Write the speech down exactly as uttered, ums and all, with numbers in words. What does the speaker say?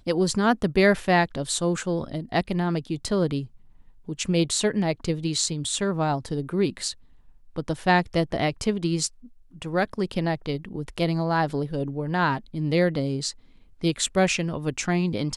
It was not the bare fact of social and economic utility which made certain activities seem servile to the Greeks, but the fact that the activities directly connected with getting a livelihood were not, in their days, the expression of a trained intelligence.